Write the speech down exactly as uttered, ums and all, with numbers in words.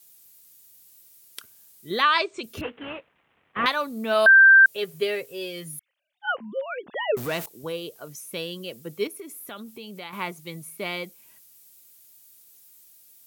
Lie to kick it. I don't know if there is a direct way of saying it, but this is something that has been said